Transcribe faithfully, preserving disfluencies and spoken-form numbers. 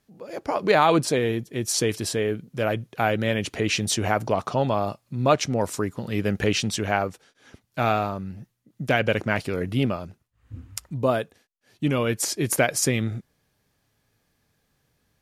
probably, yeah, I would say it's safe to say that I, I manage patients who have glaucoma much more frequently than patients who have um, diabetic macular edema. But, you know, it's, it's that same